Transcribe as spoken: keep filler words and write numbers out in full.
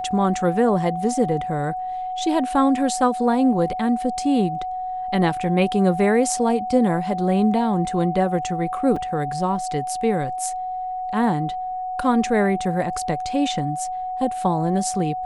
Montraville had visited her, she had found herself languid and fatigued, and after making a very slight dinner had lain down to endeavour to recruit her exhausted spirits, and, contrary to her expectations, had fallen asleep.